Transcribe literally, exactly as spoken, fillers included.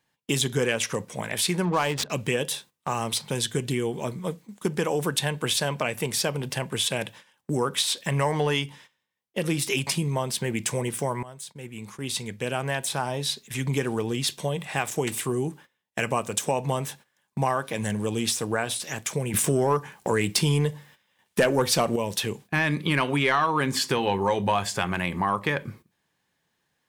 is a good escrow point. I've seen them rise a bit, um, sometimes a good deal, a, a good bit over ten percent, but I think seven to ten percent works. And normally at least eighteen months, maybe twenty-four months, maybe increasing a bit on that size. If you can get a release point halfway through at about the twelve-month mark and then release the rest at twenty-four or eighteen, that works out well too. And, you know, we are in still a robust M and A market.